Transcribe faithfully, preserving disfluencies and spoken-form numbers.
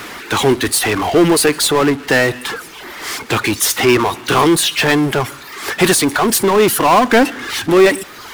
Da kommt jetzt das Thema Homosexualität, da gibt es das Thema Transgender. Hey, das sind ganz neue Fragen, die ja